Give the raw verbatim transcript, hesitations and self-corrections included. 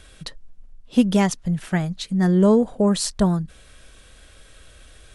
He gasped in French in a low, hoarse tone.